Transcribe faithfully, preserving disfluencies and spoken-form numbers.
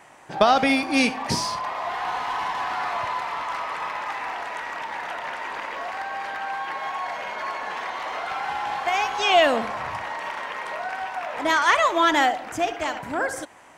Bobby Eakes. Thank you. Now, I don't want to take that personally.